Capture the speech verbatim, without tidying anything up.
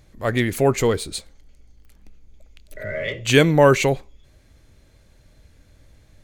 I'll give you four choices. All right. Jim Marshall,